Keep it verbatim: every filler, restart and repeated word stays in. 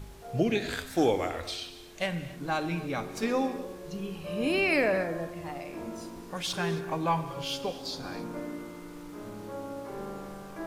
Moedig voorwaarts. En La Linia Til, die heerlijkheid, waarschijnlijk al lang gestopt zijn.